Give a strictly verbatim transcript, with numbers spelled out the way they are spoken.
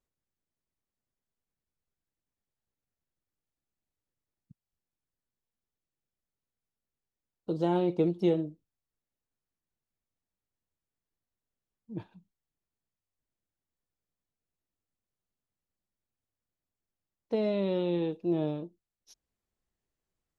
Thực ra kiếm tiền, thế ờ,